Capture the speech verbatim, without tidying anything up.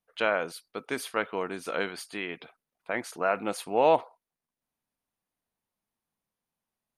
jazz, but this record is oversteered. Thanks, Loudness War!